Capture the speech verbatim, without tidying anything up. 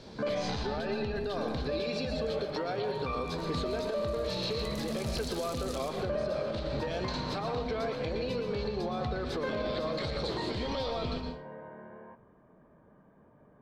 Drying your dog. The easiest way to dry your dog is to let them first shake the excess water off themselves. Then, towel dry any remaining water from your dog's coat. You might want to